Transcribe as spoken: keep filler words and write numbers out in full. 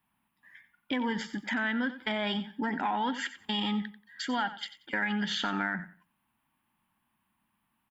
It was the time of day when all of Spain slept during the summer.